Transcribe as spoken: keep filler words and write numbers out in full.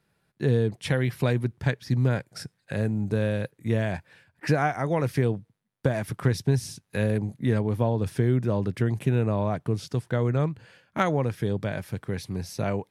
uh, cherry flavored Pepsi Max, and uh, yeah, because I, I want to feel better for Christmas. Um, you know, with all the food, all the drinking, and all that good stuff going on, I want to feel better for Christmas. So